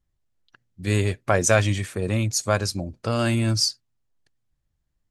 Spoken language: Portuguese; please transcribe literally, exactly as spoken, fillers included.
ver paisagens diferentes, várias montanhas.